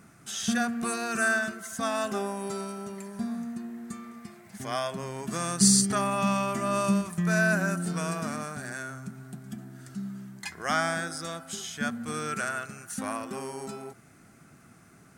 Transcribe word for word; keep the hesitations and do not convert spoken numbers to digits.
Shepherd and follow, follow the star of Bethlehem. Rise up, shepherd, and follow.